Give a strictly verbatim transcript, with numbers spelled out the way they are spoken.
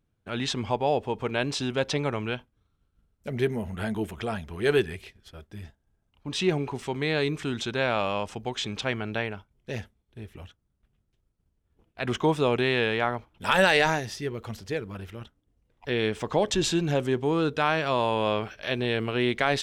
og ligesom hoppe over på, på den anden side. Hvad tænker du om det? Jamen, det må hun have en god forklaring på. Jeg ved det ikke. Så det... Hun siger, hun kunne få mere indflydelse der og få brugt sine tre mandater. Ja, det er flot. Er du skuffet over det, Jakob? Nej, nej, jeg siger bare, konstaterer det bare, det er flot. Øh, for kort tid siden havde vi både dig og Anne-Marie Geis